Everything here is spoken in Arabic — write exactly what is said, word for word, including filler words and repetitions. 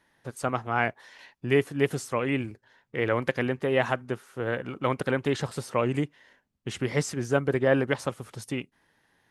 تتسامح معاه. ليه في... ليه في اسرائيل إيه، لو انت كلمت اي حد في لو انت كلمت اي شخص اسرائيلي مش بيحس بالذنب رجال اللي بيحصل في فلسطين.